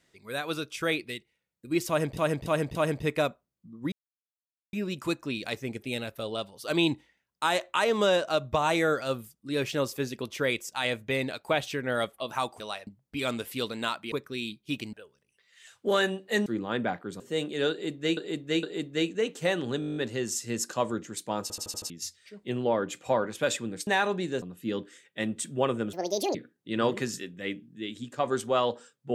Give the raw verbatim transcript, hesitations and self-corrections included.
where that was a trait that we saw him, saw him, saw him, saw him pick up really quickly, I think, at the N F L levels. I mean, I, I am a, a buyer of Leo Chenal's physical traits. I have been a questioner of, of how quick I be on the field and not be quickly he can ability. Well, and, and three linebackers thing, you know, it, they it, they it, they they can limit his his coverage responsibilities sure. in large part, especially when there's that'll be the on the field, and one of them is really good, you know, because they, they he covers well.